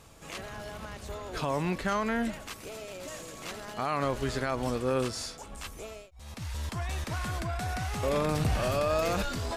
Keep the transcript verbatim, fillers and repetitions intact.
Cum counter? I don't know if we should have one of those. Uh, uh.